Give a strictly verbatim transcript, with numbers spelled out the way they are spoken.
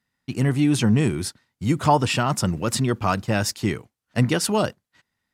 Interviews or news, you call the shots on what's in your podcast queue. And guess what?